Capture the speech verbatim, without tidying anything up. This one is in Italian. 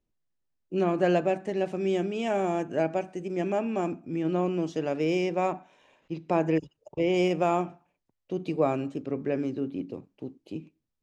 No, dalla parte della famiglia mia, dalla parte di mia mamma, mio nonno ce l'aveva, il padre ce l'aveva, tutti quanti problemi d'udito, tutti.